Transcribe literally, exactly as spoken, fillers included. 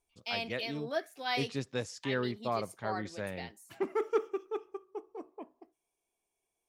And it you. looks like it's just the scary I mean, thought of Kyrie saying.